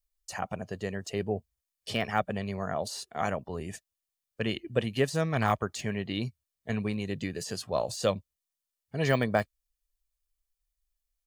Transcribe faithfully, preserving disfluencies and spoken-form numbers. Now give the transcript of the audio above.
It's happened at the dinner table. Can't happen anywhere else, I don't believe. But he but he gives them an opportunity, and we need to do this as well. So kind of jumping back